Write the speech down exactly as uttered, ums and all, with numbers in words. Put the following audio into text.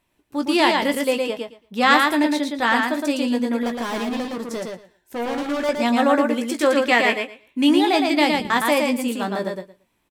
പുതിയ അഡ്രസ്സിലേക്ക് gas connection transfer ചെയ്യുന്നതിനുള്ള കാര്യങ്ങളെക്കുറിച്ച് ഫോണിലൂടെ ഞങ്ങളോട് വിളിച്ചു ചോദിക്കാതെ നിങ്ങൾ എന്തിനാ ഗ്യാസ് ഏജൻസിയിൽ വന്നത്?